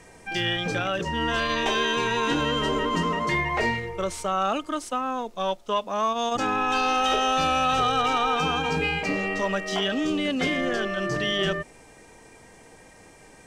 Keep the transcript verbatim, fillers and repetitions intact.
Game guy play ក្រសាលក្រសោបអបតបអរាធម្មជាតិនានានឹងត្រៀប